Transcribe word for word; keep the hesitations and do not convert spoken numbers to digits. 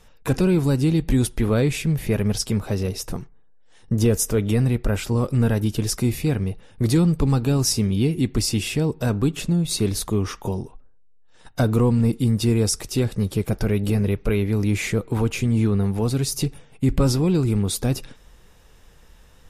которые владели преуспевающим фермерским хозяйством. Детство Генри прошло на родительской ферме, где он помогал семье и посещал обычную сельскую школу. Огромный интерес к технике, который Генри проявил еще в очень юном возрасте, и позволил ему стать